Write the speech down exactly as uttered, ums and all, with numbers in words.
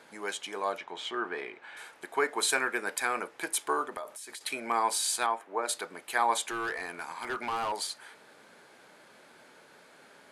U S Geological Survey. The quake was centered in the town of Pittsburgh, about sixteen miles southwest of McAlester and one hundred miles